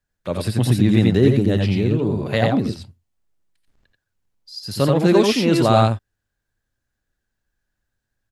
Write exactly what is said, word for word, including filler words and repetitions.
Pra você conseguir vender e ganhar dinheiro real mesmo. Você só não vai fazer igual o chinês lá.